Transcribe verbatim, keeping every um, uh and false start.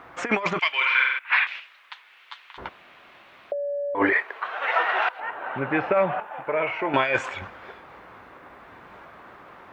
Можно побольше. Блин. Написал? Прошу, маэстро.